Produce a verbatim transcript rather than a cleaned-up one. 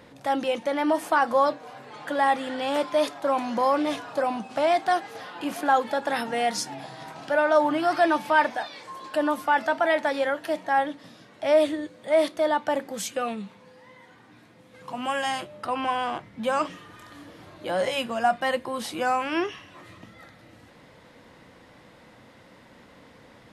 También tenemos fagot, clarinetes, trombones, trompetas y flauta transversa. Pero lo único que nos falta, que nos falta para el taller orquestal es este, la percusión. Como, le, como yo, yo digo, la percusión